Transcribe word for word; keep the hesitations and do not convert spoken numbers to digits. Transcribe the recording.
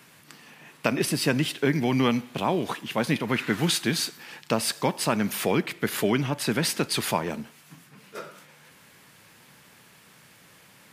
dann ist es ja nicht irgendwo nur ein Brauch. Ich weiß nicht, ob euch bewusst ist, dass Gott seinem Volk befohlen hat, Silvester zu feiern.